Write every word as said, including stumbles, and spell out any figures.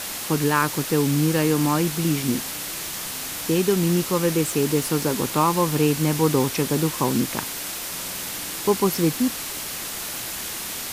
Pod lakote umirajo moji bližnji. Te Dominikove besede so zagotovo vredne bodočega duhovnika. Po posvetitvi